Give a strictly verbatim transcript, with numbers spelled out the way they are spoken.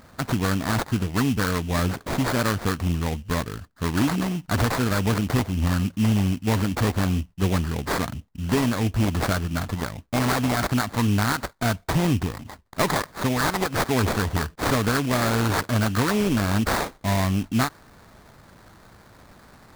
To learn as to the ring bearer was, she said, our thirteen-year-old brother. Her reasoning? I texted that I wasn't taking him, meaning wasn't taking the one-year-old son. Then O P decided not to go. And am I the astronaut for not attending? Okay, so we're going to get the story straight here. So there was an agreement on not